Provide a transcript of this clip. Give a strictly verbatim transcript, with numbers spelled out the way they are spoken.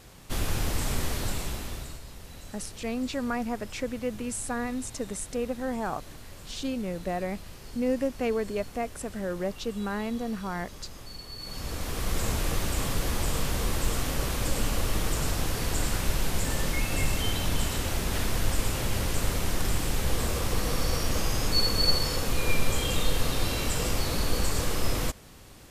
A stranger might have attributed these signs to the state of her health. She knew better, knew that they were the effects of her wretched mind and heart.